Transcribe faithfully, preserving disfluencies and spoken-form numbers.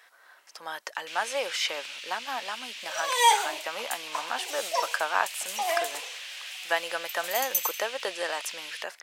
זאת אומרת, על מה זה יושב? למה, למה התנהגתי ככה? אני תמיד, אני ממש בבקרה עצמית כזה. ואני גם מתמללת, אני כותבת את זה לעצמי, אני כותבת